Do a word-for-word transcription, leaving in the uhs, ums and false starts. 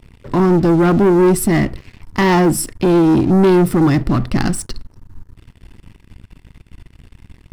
on the Rebel Reset as a name for my podcast.